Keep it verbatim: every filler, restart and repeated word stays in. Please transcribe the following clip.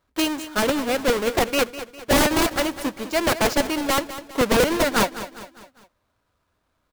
Kings हाणी हे भोंवडे खातीर पोरणे आनी चुकीचे नकाशा दिल्ल्यान खुबळिल्लें हांव.